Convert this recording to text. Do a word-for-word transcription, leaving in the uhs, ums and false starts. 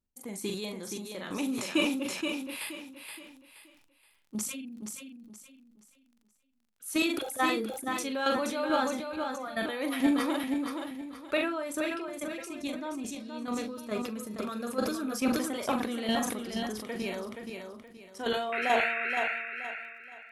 estén siguiendo, sinceramente. Sí, sí, sí. Sí, total, total. Si lo hago yo, lo hago yo, lo hago a revelar. Pero eso de que me estén persiguiendo a mí sí no me gusta y que me estén tomando fotos, uno siempre sale horrible en las fotos, entonces prefiero, prefiero, solo la, la, la.